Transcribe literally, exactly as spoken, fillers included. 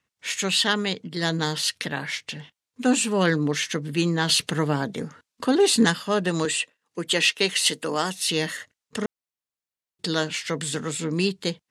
що саме для нас краще. Дозвольмо, щоб він нас провадив. Коли знаходимось у тяжких ситуаціях, щоб зрозуміти,